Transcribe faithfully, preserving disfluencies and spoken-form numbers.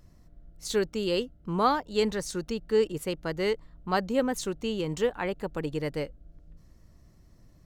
ஷ்ருதியை ம என்ற ஷ்ருதிக்கு இசைப்பது மத்யம ஷ்ருதி என்று அழைக்கப்படுகிறது.